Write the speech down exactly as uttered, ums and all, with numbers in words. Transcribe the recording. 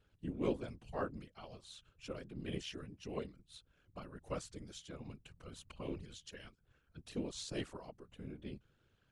You will then pardon me, Alice, should I diminish your enjoyments by requesting this gentleman to postpone his chant until a safer opportunity.